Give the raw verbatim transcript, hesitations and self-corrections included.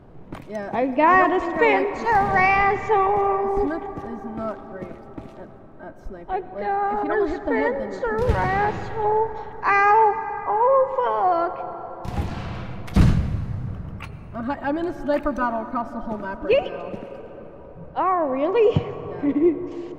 Yeah. I got a Spencer asshole. Flip is not great at, at sniping. I like, got if you don't a hit Spencer the head, asshole. Ow! Oh fuck! I'm in a sniper battle across the whole map right Yeet. now. Oh really? Yeah.